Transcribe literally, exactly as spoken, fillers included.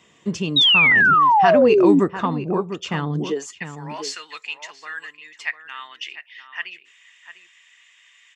time. How do we overcome we work, overcome challenges? Work challenges? We're also looking to learn a new technology. How do you